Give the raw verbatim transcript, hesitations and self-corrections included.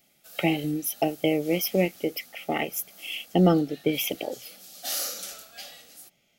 presence of the resurrected Christ among the disciples.